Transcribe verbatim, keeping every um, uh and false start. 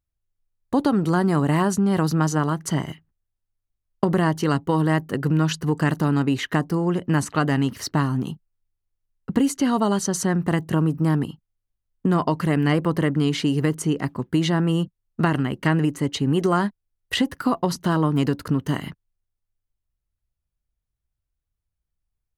Potom dlaňou rázne rozmazala C. Obrátila pohľad k množstvu kartónových škatúľ naskladaných v spálni. Prisťahovala sa sem pred tromi dňami. No okrem najpotrebnejších vecí ako pyžamy, barnej kanvice či mydla, všetko ostalo nedotknuté.